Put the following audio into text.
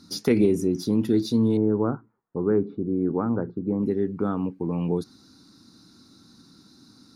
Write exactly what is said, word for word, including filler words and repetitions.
Kitegeeza ekintu ekinywebwa oba ekiriibwa nga kigendereddwamu kulongoosa